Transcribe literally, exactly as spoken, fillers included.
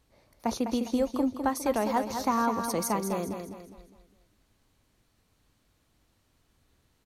Felly bydd hi o gwmpas i roi help llaw os oes angen.